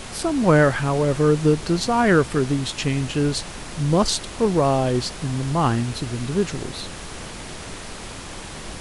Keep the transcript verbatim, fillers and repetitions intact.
Somewhere, however, the desire for these changes must arise in the minds of individuals.